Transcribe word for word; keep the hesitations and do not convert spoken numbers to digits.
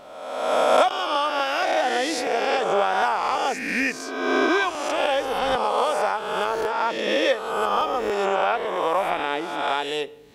Kama mama yake anaishi katika juana ama street, huyo mtoto hawezi kufanya makosa na atulie na mama mwenye nyumba yake ni ghorofa na aishi pale.